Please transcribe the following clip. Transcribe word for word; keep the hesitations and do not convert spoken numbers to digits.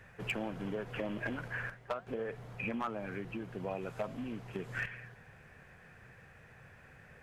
Chong in the Ken and that the Himalayan reduced the Vala Tabni.